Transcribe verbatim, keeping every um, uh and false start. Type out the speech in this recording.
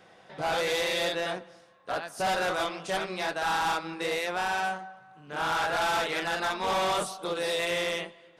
भवेत् तत्सर्वं क्षम्यतां देव नारायण नमोऽस्तु ते